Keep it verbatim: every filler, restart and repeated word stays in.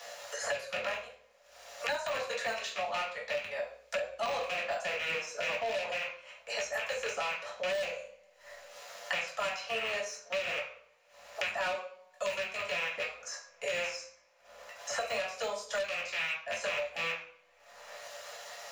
the subsequent making. Not so much the transitional object idea, but all of Winnicott's ideas as a whole, and his emphasis on play and spontaneous living without overthinking things is something I'm still struggling to assimilate.